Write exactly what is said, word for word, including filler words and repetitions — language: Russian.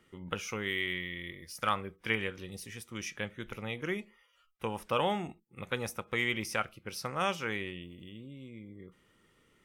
большой странный трейлер для несуществующей компьютерной игры, то во втором наконец-то появились арки персонажей и